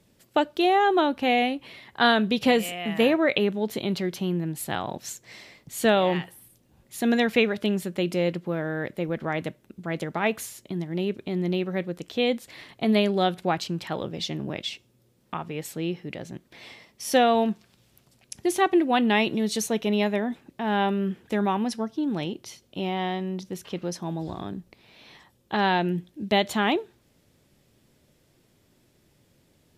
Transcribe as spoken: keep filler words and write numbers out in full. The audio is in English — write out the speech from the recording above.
fuck yeah, I'm okay. Um, because yeah. they were able to entertain themselves. So yes. some of their favorite things that they did were they would ride the ride their bikes in their neighbor in the neighborhood with the kids, and they loved watching television, which obviously who doesn't? So this happened one night, and it was just like any other. Um, their mom was working late, and this kid was home alone. Um, bedtime.